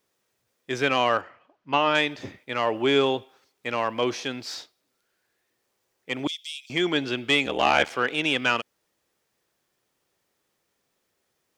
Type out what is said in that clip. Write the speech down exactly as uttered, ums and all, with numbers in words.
is in our mind, in our will, in our emotions. And we being humans and being alive for any amount of